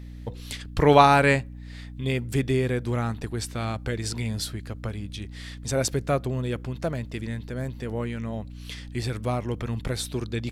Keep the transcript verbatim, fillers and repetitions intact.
provare né vedere durante questa Paris Games Week a Parigi. Mi sarei aspettato uno degli appuntamenti, evidentemente vogliono riservarlo per un press tour dedicato